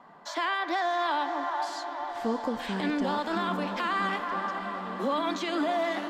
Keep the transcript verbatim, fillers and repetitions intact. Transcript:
Shadows and all the love we had. Won't you let